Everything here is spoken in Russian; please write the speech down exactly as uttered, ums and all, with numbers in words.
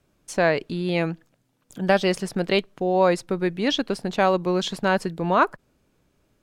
И даже если смотреть по эс пэ бэ бирже, то сначала было шестнадцать бумаг,